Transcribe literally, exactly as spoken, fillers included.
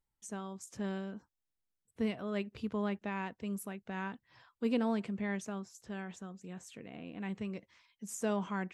ourselves to the, like people like that, things like that. We can only compare ourselves to ourselves yesterday. And I think it's so hard